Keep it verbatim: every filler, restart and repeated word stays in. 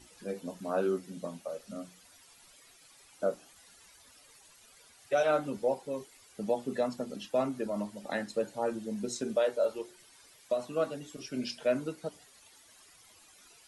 Vielleicht nochmal irgendwann bald, ne? Ja. ja, ja, eine Woche. Eine Woche ganz, ganz entspannt. Wir waren noch, noch ein, zwei Tage so ein bisschen weiter. Also Barcelona hat ja nicht so schöne Strände.